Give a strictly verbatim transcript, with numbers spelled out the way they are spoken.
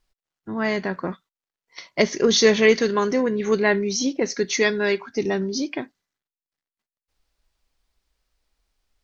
Ouais, d'accord. Est-ce que j'allais te demander au niveau de la musique, est-ce que tu aimes écouter de la musique?